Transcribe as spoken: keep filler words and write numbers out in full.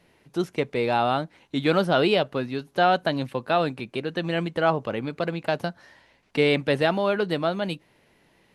que pegaban y yo no sabía, pues yo estaba tan enfocado en que quiero terminar mi trabajo para irme para mi casa que empecé a mover los demás maniquíes